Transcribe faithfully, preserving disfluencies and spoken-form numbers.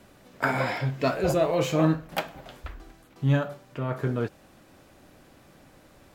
Ah, da ist er auch schon. Hier, da könnt ihr euch